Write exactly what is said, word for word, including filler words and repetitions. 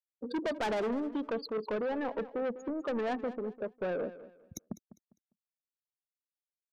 El equipo paralímpico surcoreano obtuvo cinco medallas en estos Juegos.